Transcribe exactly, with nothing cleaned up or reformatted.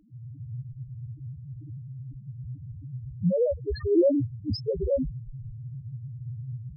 Моя Инстаграм.